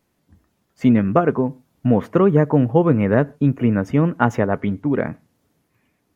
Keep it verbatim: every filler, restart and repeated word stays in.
Sin embargo, mostró ya con joven edad inclinación hacia la pintura.